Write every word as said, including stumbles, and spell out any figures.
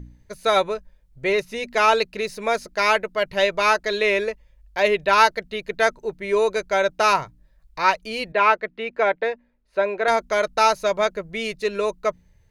ग्राहकसब बेसीकाल Christmas card पठयबाक लेल एहि डाक टिकटक उपयोग करताह, आ ई डाक टिकट सङ्ग्रहकर्तासभक बीच लोकप्रिय भऽ गेल अछि।